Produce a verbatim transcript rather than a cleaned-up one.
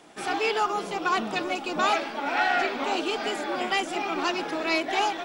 सभी लोगों से बात करने के बाद जिनके हित इस निर्णय से प्रभावित हो रहे थे